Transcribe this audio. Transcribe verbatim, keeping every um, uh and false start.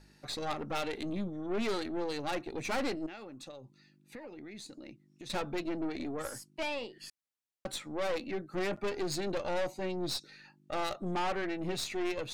talks a lot about it, and you really, really like it, which I didn't know until fairly recently, just how big into it you were. Space. That's right. Your grandpa is into all things uh, modern and history of